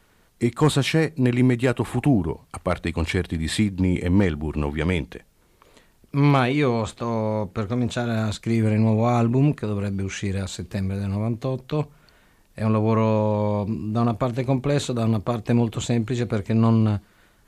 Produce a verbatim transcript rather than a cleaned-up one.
E cosa c'è nell'immediato futuro, a parte i concerti di Sydney e Melbourne, ovviamente? Ma io sto per cominciare a scrivere il nuovo album che dovrebbe uscire a settembre del novantotto. È un lavoro da una parte complesso, da una parte molto semplice, perché non,